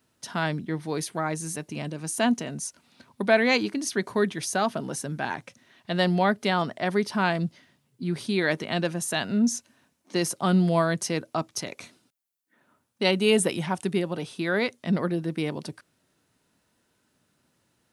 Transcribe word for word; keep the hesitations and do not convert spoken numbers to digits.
time your voice rises at the end of a sentence. Or better yet, you can just record yourself and listen back, and then mark down every time you hear at the end of a sentence this unwarranted uptick. The idea is that you have to be able to hear it in order to be able to